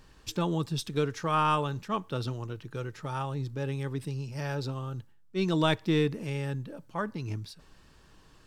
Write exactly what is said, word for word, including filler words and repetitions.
don't want this to go to trial, and Trump doesn't want it to go to trial. He's betting everything he has on being elected and pardoning himself.